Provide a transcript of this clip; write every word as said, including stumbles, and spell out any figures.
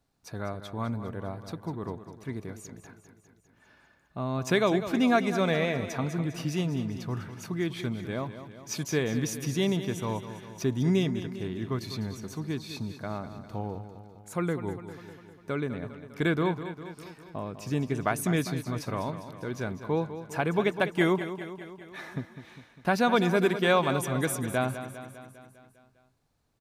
제가 좋아하는 노래라 첫 곡으로 틀게 되었습니다. 어, 제가 오프닝 하기 전에 장성규 디제이님이 저를 소개해 주셨는데요. 실제 엠비씨 디제이님께서 제 닉네임 이렇게 읽어주시면서 소개해 주시니까 더 설레고 떨리네요. 그래도 어, 디제이님께서 말씀해 주신 것처럼 떨지 않고 잘해보겠다 뀨. 다시 한번 인사드릴게요. 만나서 반갑습니다.